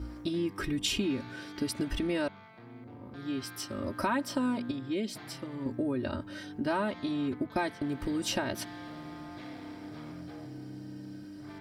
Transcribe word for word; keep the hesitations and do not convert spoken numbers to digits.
и ключи. То есть, например, есть Катя и есть Оля, да, и у Кати не получается